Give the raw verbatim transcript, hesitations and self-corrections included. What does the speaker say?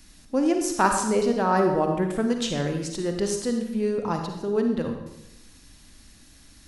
William's fascinated eye wandered from the cherries to the distant view out of the window.